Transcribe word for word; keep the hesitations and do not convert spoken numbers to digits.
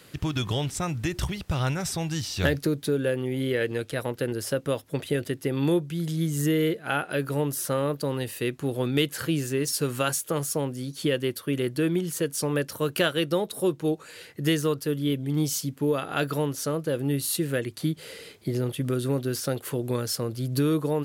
Le dépôt de Grande-Synthe détruit par un incendie. Toute la nuit, une quarantaine de sapeurs-pompiers ont été mobilisés à Grande-Synthe, en effet, pour maîtriser ce vaste incendie qui a détruit les deux mille sept cents mètres carrés d'entrepôt des hôteliers municipaux à Grande-Synthe, avenue Suwałki. Ils ont eu besoin de cinq fourgons incendie, deux grandes